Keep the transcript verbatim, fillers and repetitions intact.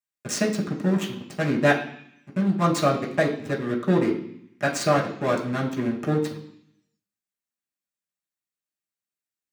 A centre proportion will tell you that if only one side of the cake is ever recorded, that side acquires an undue importance.